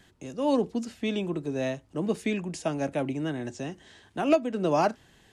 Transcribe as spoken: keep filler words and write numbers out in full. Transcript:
ஏதோ ஒரு புது ஃபீலிங் கொடுக்குதே, ரொம்ப ஃபீல் குட் சாங்காக இருக்குது அப்படின்னு தான் நினச்சேன். நல்லா போய்ட்டு இருந்த வார்த்தை